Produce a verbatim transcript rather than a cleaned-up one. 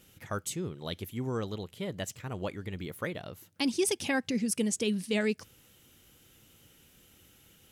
cartoon. Like, if you were a little kid, that's kind of what you're going to be afraid of. And he's a character who's going to stay very